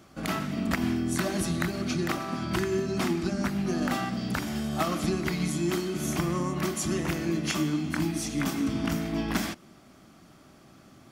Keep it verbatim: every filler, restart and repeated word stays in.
Seit ich locke irgendwann auf der Wiese vom Hotel Kempinski.